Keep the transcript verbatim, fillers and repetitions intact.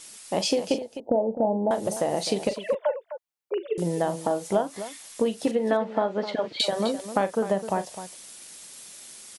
şirket çalışanlar mesela şirket iki binden fazla. Bu iki binden fazla çalışanın farklı departman